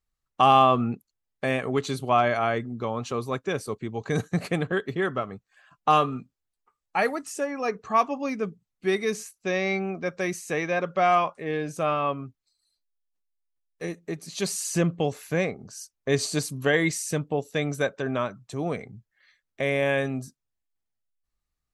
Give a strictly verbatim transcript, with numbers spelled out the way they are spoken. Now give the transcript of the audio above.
Um, and, which is why I go on shows like this so people can can hear about me. Um, I would say like probably the biggest thing that they say that about is um, it, it's just simple things. It's just very simple things that they're not doing, and